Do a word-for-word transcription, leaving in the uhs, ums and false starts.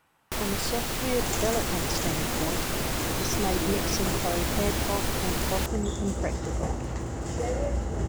From a software development standpoint, this made mixing code ad hoc and often impractical.